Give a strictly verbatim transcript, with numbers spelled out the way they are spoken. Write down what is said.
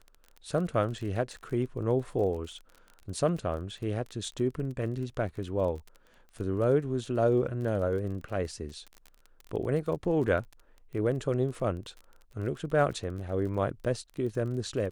Sometimes he had to creep on all fours, and sometimes he had to stoop and bend his back as well, for the road was low and narrow in places. But when it got broader, he went on in front, and looked about him how he might best give them the slip.